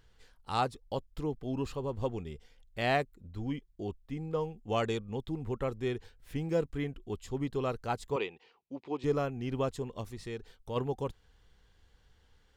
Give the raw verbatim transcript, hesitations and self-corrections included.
আজ অত্র পৌরসভা ভবনে এক, দুই ও তিন নং ওয়ার্ডের নতুন ভোটারদের ফিঙ্গারপ্রিন্ট ও ছবি তোলার কাজ করেন উপজেলা নির্বাচন অফিসের কর্মকর্তারা